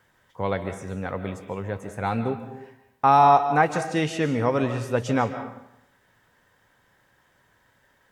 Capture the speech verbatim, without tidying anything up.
v škole, kde si zo mňa robili spolužiaci srandu. A najčastejšie mi hovorili, že sa začína